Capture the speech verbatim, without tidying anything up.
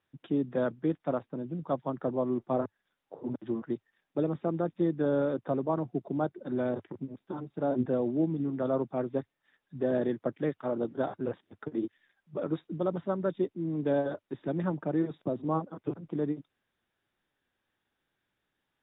کې د بیرته راستنېدونکو افغان کډوالو لپاره کورونه جوړ کړي. بل مثلا دا چې د طالبانو حکومت له ترکمنستان سره د اوه میلیون ډالرو په ارزښت د ریل پټلۍ قرارداد لاسلیک کړي. بل مثلا دا چې د اسلامي همکاریو سازمان اپلان کې لري